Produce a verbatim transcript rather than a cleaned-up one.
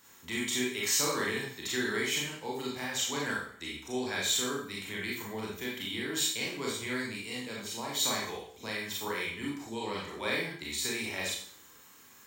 Due to accelerated deterioration over the past winter, the pool has served the community for more than fifty years and was nearing the end of its life cycle. Plans for a new pool are underway. The city has